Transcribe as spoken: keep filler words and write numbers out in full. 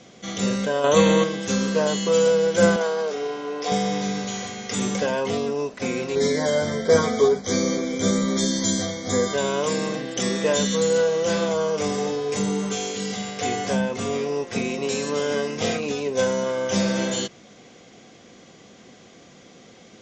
Setahun sudah berlalu, cintamu kini yang tak putus. Setahun sudah berlalu, cintamu kini menghilang.